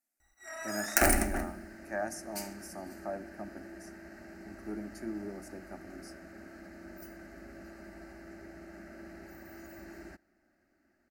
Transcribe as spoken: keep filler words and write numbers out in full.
In Estonia, Cass owns some private companies, including two real estate companies.